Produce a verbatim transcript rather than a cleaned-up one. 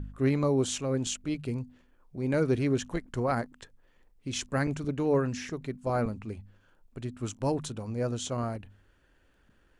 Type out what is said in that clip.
Grima was slow in speaking. We know that he was quick to act. He sprang to the door and shook it violently, but it was bolted on the other side.